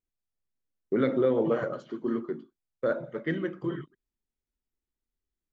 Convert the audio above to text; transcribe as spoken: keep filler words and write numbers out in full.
يقول لك لا والله اصل كله كده. ف- فكلمه كله